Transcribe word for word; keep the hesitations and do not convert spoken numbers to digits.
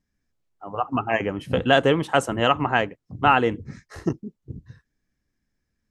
او رحمه حاجه، مش فا... لا تقريبا مش حسن، هي رحمه حاجه، ما علينا.